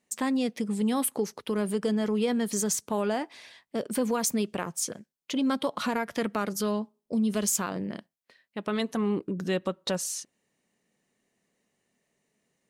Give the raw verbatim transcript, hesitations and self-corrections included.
stanie tych wniosków, które wygenerujemy w zespole, we własnej pracy. Czyli ma to charakter bardzo uniwersalny. Ja pamiętam, gdy podczas